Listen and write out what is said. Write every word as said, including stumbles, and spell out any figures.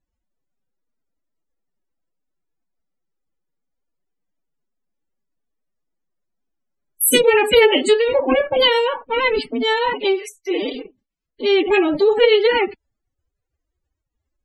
Sí, bueno, fíjate, yo tengo una cuñada, una de mis cuñadas, este, y bueno, dos de ellas